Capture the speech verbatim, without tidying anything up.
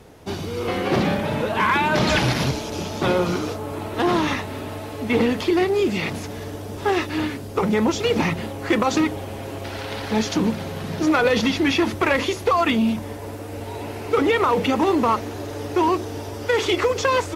Wielki leniwiec. To niemożliwe. Chyba, że... Leszczu, znaleźliśmy się w prehistorii. To nie małpia bomba. To wehikuł czasu.